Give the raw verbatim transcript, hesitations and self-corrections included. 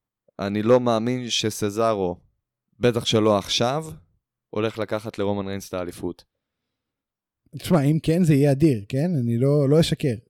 אני לא מאמין שסזארו, בטח שלא עכשיו, הולך לקחת לרומן ריינס את האליפות. תשמע, אם כן זה יהיה אדיר, כן? אני לא, לא אשקר.